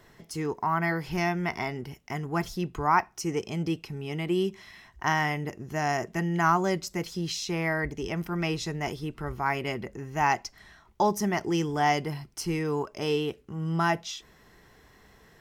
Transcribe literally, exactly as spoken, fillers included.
to honor him and and what he brought to the indie community, and the the knowledge that he shared, the information that he provided that ultimately led to a much